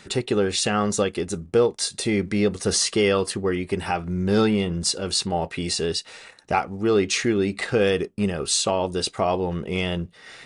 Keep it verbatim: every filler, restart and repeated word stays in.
particular sounds like it's built to be able to scale to where you can have millions of small pieces that really truly could, you know, solve this problem. And